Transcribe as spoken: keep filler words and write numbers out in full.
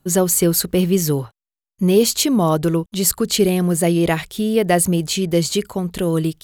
ao seu supervisor. Neste módulo, discutiremos a hierarquia das medidas de controle